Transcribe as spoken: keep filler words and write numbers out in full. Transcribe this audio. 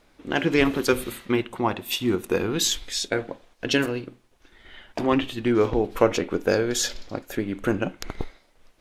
Now to the endplates, I've made quite a few of those, because I, I generally I wanted to do a whole project with those, like three D printer.